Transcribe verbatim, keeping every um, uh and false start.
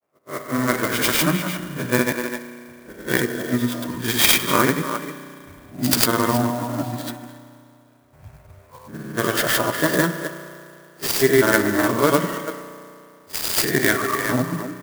Seria